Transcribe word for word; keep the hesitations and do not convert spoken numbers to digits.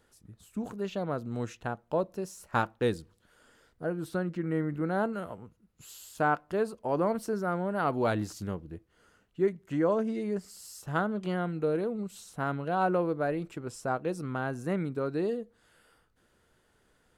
سوختش هم از مشتقات سقز بود. برای دوستانی که نمیدونن، سقز آدامس زمان ابو علی سینا بوده. یه گیاهیه، یه سمقی هم داره. اون سمقه علاوه بر این که به سقز مزه میداده،